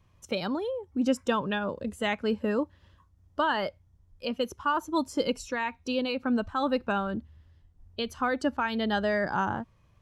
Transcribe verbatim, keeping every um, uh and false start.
family. We just don't know exactly who. But if it's possible to extract D N A from the pelvic bone, it's hard to find another uh,